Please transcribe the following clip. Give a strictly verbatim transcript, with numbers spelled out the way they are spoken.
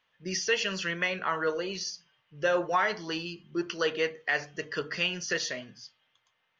These sessions remain unreleased, though widely bootlegged as "The Cocaine Sessions".